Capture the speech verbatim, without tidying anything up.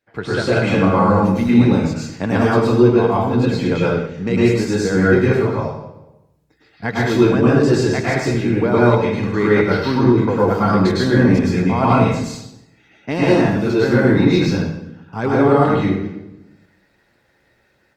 perception of our own feelings and how to live it authentically makes this very difficult. Actually, when this is executed well, it can create a truly profound experience in the audience. And for this very reason, I would argue